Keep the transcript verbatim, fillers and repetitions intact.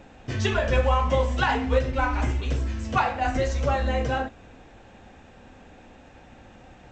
She make me want bust like when clock a squeeze. Spider says she want like a